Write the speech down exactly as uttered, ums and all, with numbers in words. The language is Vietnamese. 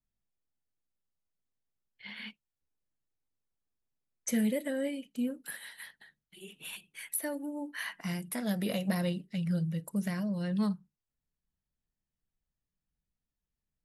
Trời đất ơi, cứu. Sao ngu? À chắc là bị anh bà bị ảnh hưởng bởi cô giáo rồi đúng không?